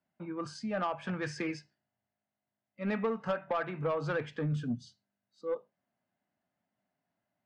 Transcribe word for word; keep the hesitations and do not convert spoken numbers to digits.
you will see an option which says enable third-party browser extensions. So